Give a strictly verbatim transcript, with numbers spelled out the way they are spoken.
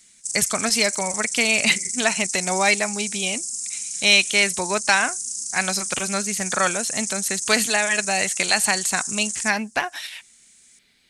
Es conocida como porque la gente no baila muy bien, eh, que es Bogotá. A nosotros nos dicen rolos, entonces pues la verdad es que la salsa me encanta,